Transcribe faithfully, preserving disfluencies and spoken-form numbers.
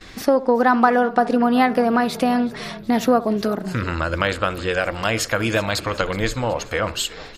Co gran valor patrimonial que demais ten na súa contorna. Ademais, van lle dar máis cabida, máis protagonismo aos peóns.